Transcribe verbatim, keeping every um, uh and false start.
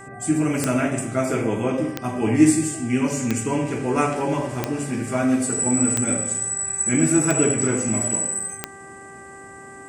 σύμφωνα με τις ανάγκες του κάθε εργοδότη, απολύσεις, μειώσεις μισθών και πολλά ακόμα που θα βγουν στην επιφάνεια τις επόμενες μέρες. Εμείς δεν θα το επιτρέψουμε αυτό.